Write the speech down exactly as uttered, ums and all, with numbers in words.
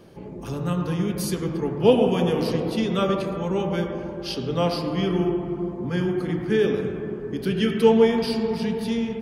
Але нам даються випробовування в житті, навіть хвороби, щоб нашу віру ми укріпили. І тоді в тому іншому житті